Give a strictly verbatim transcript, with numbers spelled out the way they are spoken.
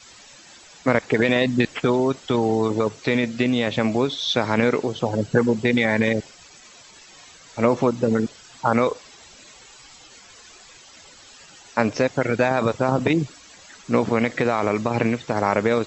مركبين عدة صوت وظابطين الدنيا عشان بص هنرقص وهنخربوا الدنيا هناك. هنقف قدام ال... هنق... هنسافر دهب يا صاحبي. نقف هناك كده على البحر، نفتح العربية